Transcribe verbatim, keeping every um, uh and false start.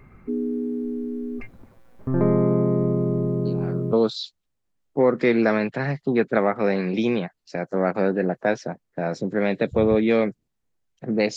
Las dos. Porque la ventaja es que yo trabajo en línea, o sea, trabajo desde la casa. O sea, simplemente puedo yo, en vez